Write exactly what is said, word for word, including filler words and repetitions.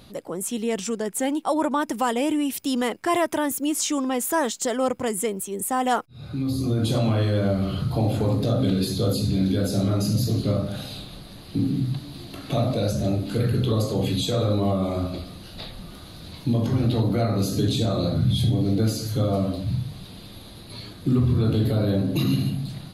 De consilieri județeni a urmat Valeriu Iftime, care a transmis și un mesaj celor prezenți în sală. Nu sunt în cea mai confortabilă situație din viața mea, în sensul că partea asta, încărcătura asta oficială, mă, mă pune într-o gardă specială și mă gândesc că lucrurile pe care